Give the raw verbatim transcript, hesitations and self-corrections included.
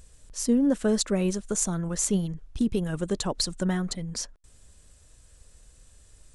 Soon the first rays of the sun were seen, peeping over the tops of the mountains.